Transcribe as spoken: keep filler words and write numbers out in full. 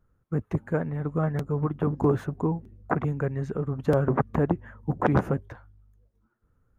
Vatican yarwanyaga uburyo bwose bwo kuringaniza urubyaro butari ukwifata